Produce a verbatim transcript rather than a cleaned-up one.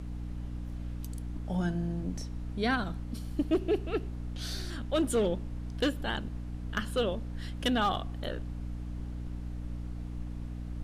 Und ja. Und so. Bis dann. Ach so, genau.